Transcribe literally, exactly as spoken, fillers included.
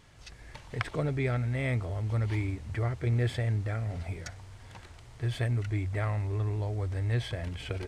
it's going to be on an angle. I'm going to be dropping this end down here. This end will be down a little lower than this end, so that